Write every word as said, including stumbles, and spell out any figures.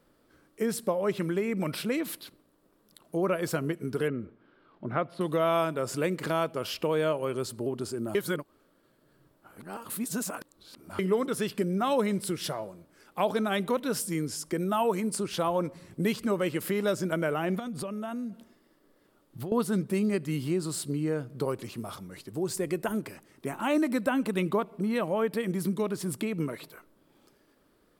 ist bei euch im Leben und schläft oder ist er mittendrin und hat sogar das Lenkrad, das Steuer eures Brotes in der Hand? Ach, wie ist es? Deswegen lohnt es sich, genau hinzuschauen, auch in einen Gottesdienst genau hinzuschauen, nicht nur welche Fehler sind an der Leinwand, sondern wo sind Dinge, die Jesus mir deutlich machen möchte? Wo ist der Gedanke? Der eine Gedanke, den Gott mir heute in diesem Gottesdienst geben möchte.